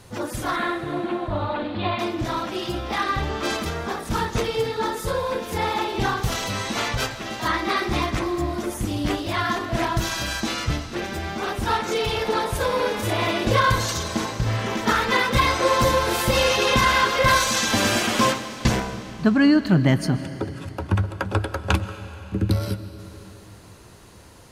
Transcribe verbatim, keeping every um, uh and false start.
Dobro jutro, deco.